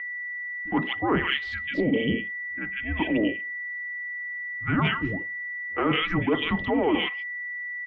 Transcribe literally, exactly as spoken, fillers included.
But Grace is old and is old. Therefore, as the elect of God,